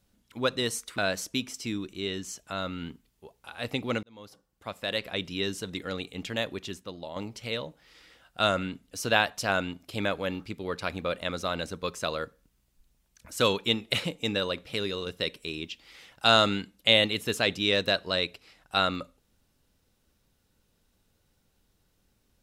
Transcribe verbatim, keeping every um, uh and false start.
what this uh, speaks to is, um, I think, one of the most prophetic ideas of the early internet, which is the long tail. Um, so that um, came out when people were talking about Amazon as a bookseller. So in in the like Paleolithic age, um, and it's this idea that like um,